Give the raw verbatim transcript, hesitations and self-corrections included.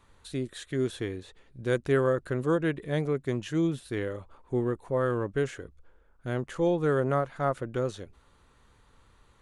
The excuse is that there are converted Anglican Jews there who require a bishop. I am told there are not half a dozen.